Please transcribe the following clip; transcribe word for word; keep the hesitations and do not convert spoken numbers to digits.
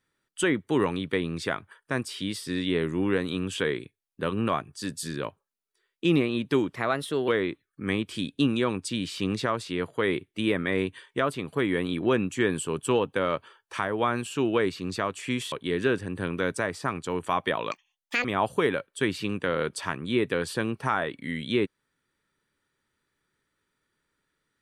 最不容易被影响，但其实也如人饮水，冷暖自知哦。一年一度，台湾数位媒体应用暨行销协会 D M A 邀请会员以问卷所做的台湾数位行销趋势，也热腾腾的在上周发表了，描绘了最新的产业的生态与业。